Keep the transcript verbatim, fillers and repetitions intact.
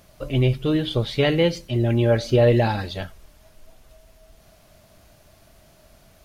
en Estudios Sociales en la Universidad de La Haya.